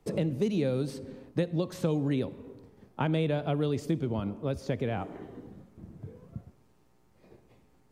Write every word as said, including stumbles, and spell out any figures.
and videos that look so real. I made a, a really stupid one. Let's check it out.